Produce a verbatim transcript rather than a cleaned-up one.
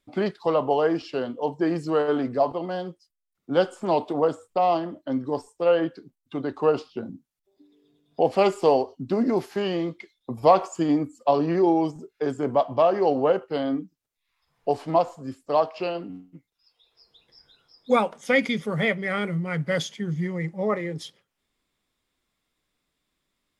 complete collaboration of the Israeli government. Let's not waste time and go straight to the question. Professor, do you think vaccines are used as a bioweapon of mass destruction? Well, thank you for having me on of my best to your viewing audience.